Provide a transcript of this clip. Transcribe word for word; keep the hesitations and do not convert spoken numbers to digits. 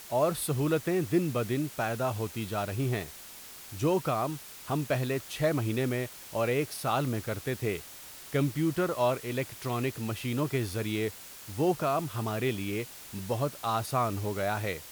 اور سہولتیں دن بدن پیدا ہوتی جا رہی ہیں۔ جو کام ہم پہلے چھ مہینے میں اور ایک سال میں کرتے تھے، کمپیوٹر اور الیکٹرانک مشینوں کے ذریعے وہ کام ہمارے لیے بہت آسان ہو گیا ہے۔